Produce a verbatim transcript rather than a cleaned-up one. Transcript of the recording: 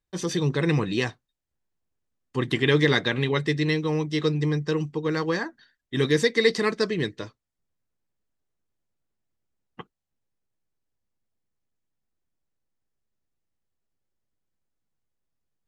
Se hace con carne molida. Porque creo que la carne igual te tiene como que condimentar un poco la weá. Y lo que sé es que le echan harta pimienta.